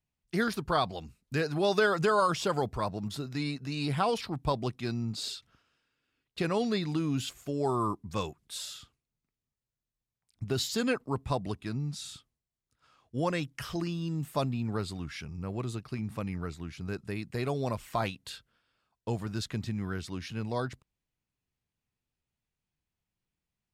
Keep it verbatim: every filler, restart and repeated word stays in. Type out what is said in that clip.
Here's the problem. Well, there there are several problems. The the House Republicans can only lose four votes. The Senate Republicans want a clean funding resolution. Now, what is a clean funding resolution? That they, they don't want to fight over this continuing resolution in large